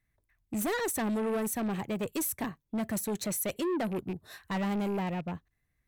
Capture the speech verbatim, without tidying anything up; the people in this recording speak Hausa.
Za a samu ruwan sama haɗe da iska na kaso casa'in da hudu a ranar Laraba.